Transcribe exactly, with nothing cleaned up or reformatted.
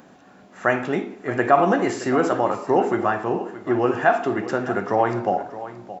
Frankly, if the government is serious about a growth revival, it will have to return to the drawing board.